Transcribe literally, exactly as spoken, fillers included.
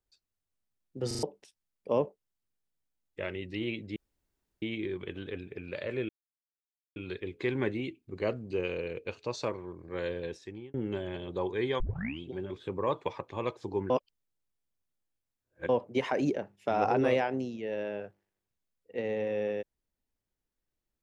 بالظبط. اه يعني دي دي دي ال- ال- اللي قال ال- الكلمة دي بجد آه، اختصر آه، سنين آه، ضوئية من الخبرات وحطها لك في جملة. اه اه دي حقيقة. اللي فأنا هو يعني آه، آه،